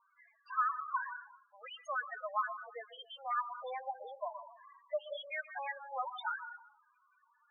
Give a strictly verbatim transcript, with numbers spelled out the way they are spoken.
resources aligned to the B T M A P and enable behavior plan flowchart.